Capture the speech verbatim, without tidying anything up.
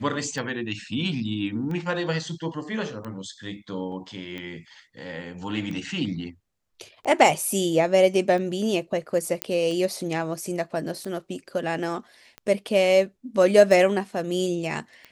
vorresti avere dei figli? Mi pareva che sul tuo profilo c'era proprio scritto che eh, volevi dei figli. Eh beh, sì, avere dei bambini è qualcosa che io sognavo sin da quando sono piccola, no? Perché voglio avere una famiglia